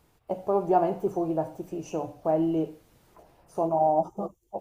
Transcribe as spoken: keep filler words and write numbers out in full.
E poi ovviamente i fuochi d'artificio, quelli sono